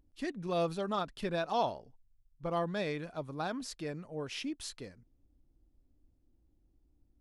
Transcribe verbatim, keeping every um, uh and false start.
Kid gloves are not kid at all, but are made of lambskin or sheepskin.